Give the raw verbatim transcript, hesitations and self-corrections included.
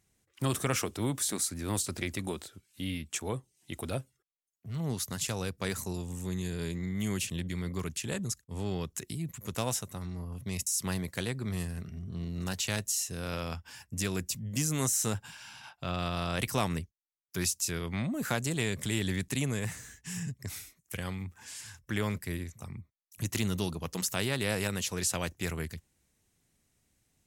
Ну вот хорошо, ты выпустился, девяносто третий год. И чего? И куда? Ну, сначала я поехал в не, не очень любимый город Челябинск, вот, и попытался там вместе с моими коллегами начать э, делать бизнес э, рекламный. То есть мы ходили, клеили витрины прям пленкой, там, витрины долго потом стояли, я, я начал рисовать первые